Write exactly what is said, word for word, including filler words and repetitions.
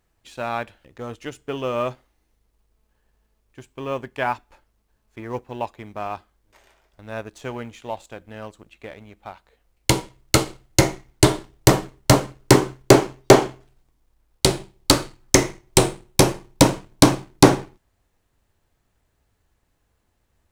side. It goes just below, just below the gap for your upper locking bar, and they're the two inch lost head nails which you get in your pack.